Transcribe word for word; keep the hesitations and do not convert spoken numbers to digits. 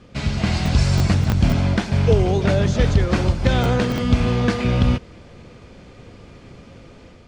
All the shit you've done.